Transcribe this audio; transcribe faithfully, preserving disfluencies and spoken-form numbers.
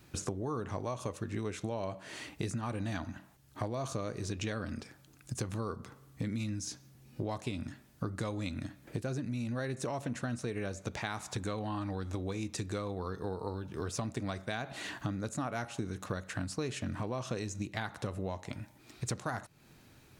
The word halacha for Jewish law is not a noun. Halacha is a gerund. It's a verb. It means walking or going. It doesn't mean, right, it's often translated as the path to go on or the way to go or or, or, or something like that. Um, that's not actually the correct translation. Halacha is the act of walking. It's a practice.